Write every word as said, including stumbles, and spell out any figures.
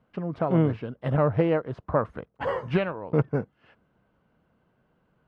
national television, mm. and her hair is perfect, generally.